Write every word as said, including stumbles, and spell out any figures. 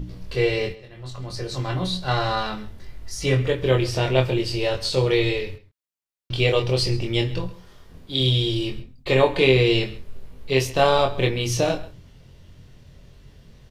que tenemos como seres humanos a siempre priorizar la felicidad sobre cualquier otro sentimiento, y creo que esta premisa